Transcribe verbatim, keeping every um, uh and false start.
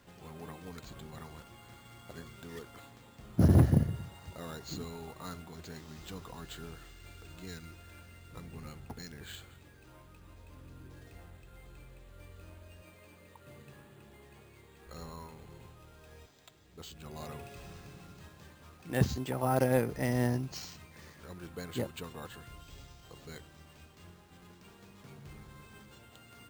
well, what I wanted to do. I don't want, I didn't do it. Alright, so I'm going to activate Junk Archer again. I'm going to banish. Um, that's a gelato. That's a gelato, and I'm just banishing yep. with Junk Archer effect.